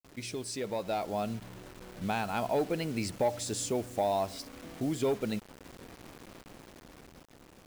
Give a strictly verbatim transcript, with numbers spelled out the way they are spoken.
We shall see about that one. Man, I'm opening these boxes so fast. Who's opening?